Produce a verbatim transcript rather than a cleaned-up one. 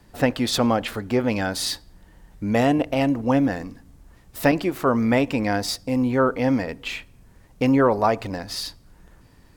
Thank you so much for giving us men and women. Thank you for making us in your image, in your likeness.